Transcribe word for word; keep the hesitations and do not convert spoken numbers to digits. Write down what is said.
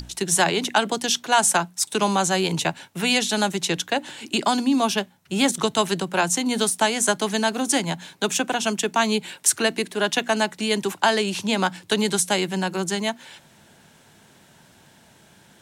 tych zajęć, albo też klasa, z którą ma zajęcia, wyjeżdża na wycieczkę i on, mimo że jest gotowy do pracy, nie dostaje za to wynagrodzenia. No przepraszam, czy pani w sklepie, która czeka na klientów, ale ich nie ma, to nie dostaje wynagrodzenia?